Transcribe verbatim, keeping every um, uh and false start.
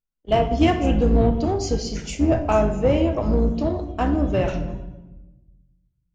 La Vierge de Menton se situe à vers Menton à Auvergne.